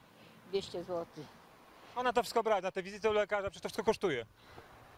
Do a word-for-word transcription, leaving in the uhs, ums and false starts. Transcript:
dwieście złotych. Ona to wszystko brać, na tę wizytę u lekarza, przecież to wszystko kosztuje.